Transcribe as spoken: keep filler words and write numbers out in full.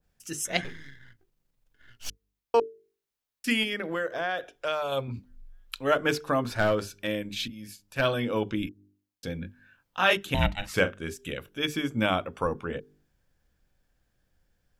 to say. So, scene, we're at um, we're at Miss Crump's house, and she's telling Opie, "Listen, I can't accept this gift. This is not appropriate."